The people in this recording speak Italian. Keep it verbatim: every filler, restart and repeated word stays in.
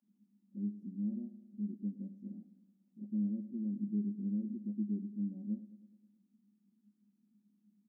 E il Signore lo ricomprenderà. Ho appena letto dal libro dei Proverbi, capitolo diciannove,